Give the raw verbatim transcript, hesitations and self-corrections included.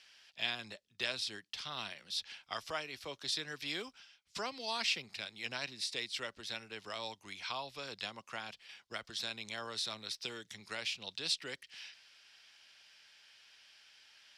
and Desert Times. Our Friday Focus interview from Washington, United States Representative Raul Grijalva, a Democrat representing Arizona's third Congressional District.